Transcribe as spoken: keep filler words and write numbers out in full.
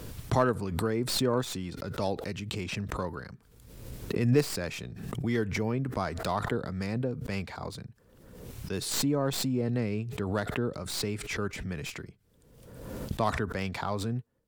part of LaGrave C R C's Adult Education Program. In this session, we are joined by Doctor Amanda Bankhausen, the C R C N A Director of Safe Church Ministry. Doctor Bankhausen